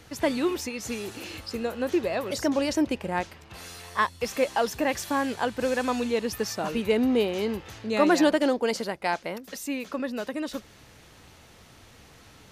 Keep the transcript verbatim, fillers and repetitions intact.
Aquesta llum, sí, sí, sí no, no t'hi veus. És que em volia sentir crac. Ah, és que els cracs fan el programa Mulleres de Sol. Evidentment. Ja, com ja. Es nota que no em coneixes a cap, eh? Sí, com es nota que no sóc